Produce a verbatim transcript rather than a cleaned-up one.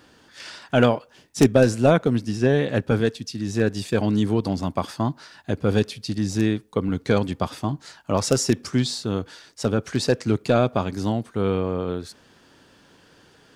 Alors, ces bases-là, comme je disais, elles peuvent être utilisées à différents niveaux dans un parfum. Elles peuvent être utilisées comme le cœur du parfum. Alors ça, c'est plus, euh, ça va plus être le cas, par exemple, euh,